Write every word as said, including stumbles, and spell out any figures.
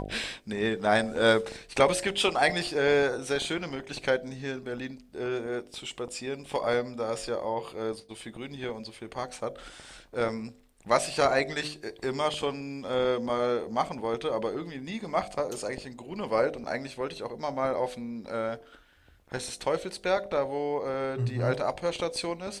Nee, nein. Äh, ich glaube, es gibt schon eigentlich äh, sehr schöne Möglichkeiten hier in Berlin äh, zu spazieren, vor allem da es ja auch äh, so viel Grün hier und so viel Parks hat. Ähm, was ich ja eigentlich äh, immer schon äh, mal machen wollte, aber irgendwie nie gemacht habe, ist eigentlich in Grunewald und eigentlich wollte ich auch immer mal auf den, äh, heißt es Teufelsberg, da wo äh, die Mhm. alte Abhörstation ist.